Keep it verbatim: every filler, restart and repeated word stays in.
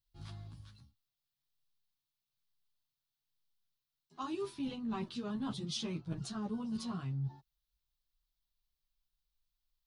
Are you feeling like you are not in shape and tired all the time?